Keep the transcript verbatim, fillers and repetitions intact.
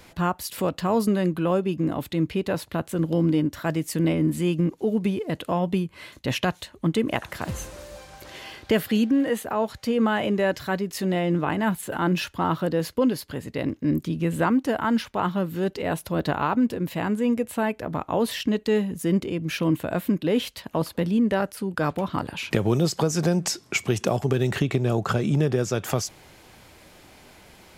Papst vor tausenden Gläubigen auf dem Petersplatz in Rom den traditionellen Segen Urbi et Orbi der Stadt und dem Erdkreis. Der Frieden ist auch Thema in der traditionellen Weihnachtsansprache des Bundespräsidenten. Die gesamte Ansprache wird erst heute Abend im Fernsehen gezeigt, aber Ausschnitte sind eben schon veröffentlicht. Aus Berlin dazu Gabor Halasch. Der Bundespräsident spricht auch über den Krieg in der Ukraine, der seit fast